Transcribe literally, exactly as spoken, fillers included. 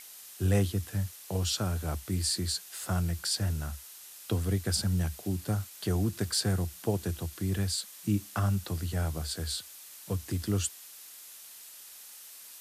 Λέγεται όσα αγαπήσεις θα είναι ξένα. Το βρήκα σε μια κούτα και ούτε ξέρω πότε το πήρες ή αν το διάβασες. Ο τίτλος